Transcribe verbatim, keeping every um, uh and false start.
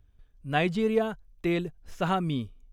Nigeria तेल सहा मी.